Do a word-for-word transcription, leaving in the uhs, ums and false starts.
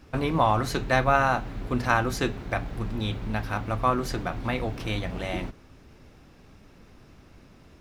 ตอนนี้หมอรู้สึกได้ว่าคุณทารู้สึกแบบหงุดหงิดนะครับแล้วก็รู้สึกแบบไม่โอเคอย่างแรง